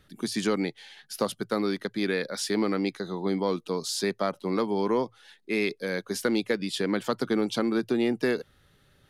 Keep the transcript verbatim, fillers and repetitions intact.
in questi giorni sto aspettando di capire assieme a un'amica che ho coinvolto se parte un lavoro, e eh, questa amica dice: ma il fatto che non ci hanno detto niente